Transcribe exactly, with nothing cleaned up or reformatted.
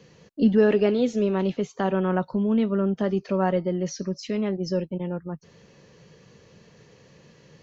I due organismi manifestarono la comune volontà di trovare delle soluzioni al disordine normativo.